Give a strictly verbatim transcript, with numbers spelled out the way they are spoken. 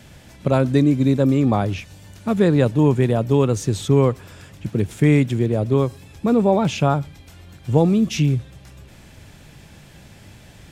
para denigrir a minha imagem. A vereador, vereador, assessor de prefeito, de vereador, mas não vão achar, vão mentir.